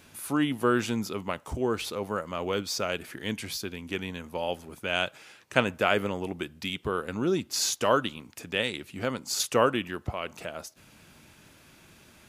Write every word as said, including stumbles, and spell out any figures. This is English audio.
free versions of my course over at my website if you're interested in getting involved with that, kind of diving a little bit deeper and really starting today. If you haven't started your podcast,